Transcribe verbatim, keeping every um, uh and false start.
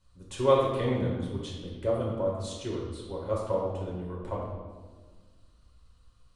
The two other kingdoms, which had been governed by the Stuarts, were hostile to the new republic.